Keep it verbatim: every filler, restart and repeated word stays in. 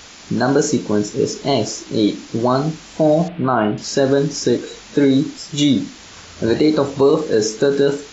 Number sequence is S eight one four nine seven six three G. And the date of birth is thirtieth